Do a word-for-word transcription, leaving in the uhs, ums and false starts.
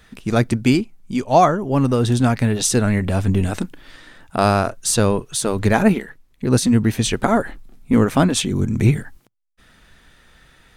you like to be. You are one of those who's not going to just sit on your duff and do nothing. Uh, so so get out of here. You're listening to Brief History of Power. You know where to find us or you wouldn't be here.